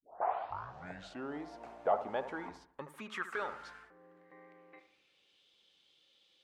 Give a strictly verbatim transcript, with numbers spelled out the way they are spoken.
series, documentaries, and feature films.